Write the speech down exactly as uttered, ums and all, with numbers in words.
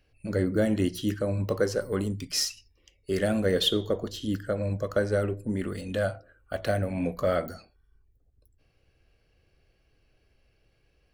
nga Uganda ekiika mu mpaka za Olympics era nga yasooka kukiika mu mpaka za lukumi lwenda ataano mu mukaaga.